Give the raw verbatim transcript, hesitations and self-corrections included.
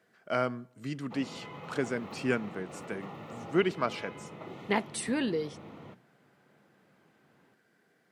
ähm, wie du dich präsentieren willst. Würde ich mal schätzen. Natürlich.